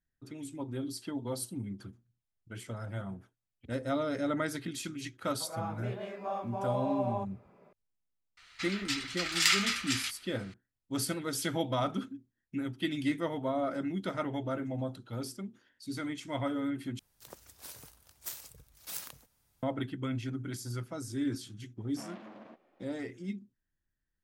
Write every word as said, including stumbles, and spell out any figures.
Tem uns modelos que eu gosto muito, pra te falar a real. É- Ela, ela é mais aquele estilo de custom, né? Então, tem, tem alguns benefícios, que é, você não vai ser roubado, né? Porque ninguém vai roubar, é muito raro roubar uma moto custom, especialmente uma Royal Enfield. Obra que bandido precisa fazer, esse tipo de coisa. É, e